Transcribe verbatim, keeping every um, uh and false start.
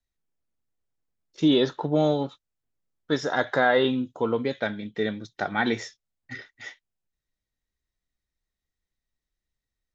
Sí, es como, pues acá en Colombia también tenemos tamales.